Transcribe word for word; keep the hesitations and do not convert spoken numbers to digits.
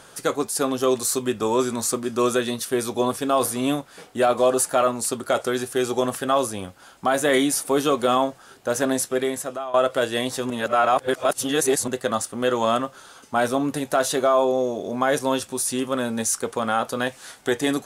O que aconteceu no jogo do sub doze, no sub doze a gente fez o gol no finalzinho e agora os caras no sub quatorze fez o gol no finalzinho. Mas é isso, foi jogão, tá sendo uma experiência da hora pra gente, eu não ia dar a que é nosso primeiro ano, mas vamos tentar chegar o, o mais longe possível, né, nesse campeonato, né? Pretendo